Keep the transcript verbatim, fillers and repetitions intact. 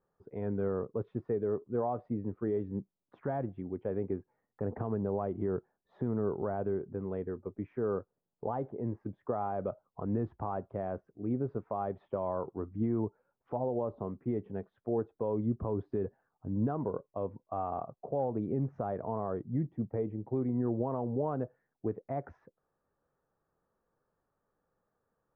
and their, let's just say their their off-season free agent strategy, which I think is going to come into light here sooner rather than later. But be sure, like and subscribe on this podcast. Leave us a five-star review. Follow us on P H N X Sports. Bo, you posted a number of uh, quality insight on our YouTube page, including your one-on-one with ex